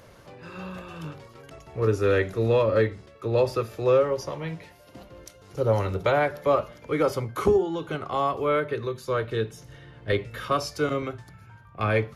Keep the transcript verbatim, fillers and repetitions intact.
What is it, a, glo a Glossifleur or something? Put that one in the back, but we got some cool looking artwork. It looks like it's a custom I